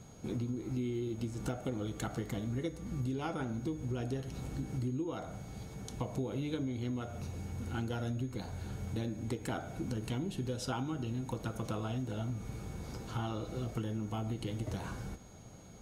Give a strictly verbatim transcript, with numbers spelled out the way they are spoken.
di, di, ditetapkan oleh K P K. Mereka dilarang untuk belajar di luar Papua. Ini kan menghemat anggaran juga dan dekat. Dan kami sudah sama dengan kota-kota lain dalam hal pelayanan publik yang kita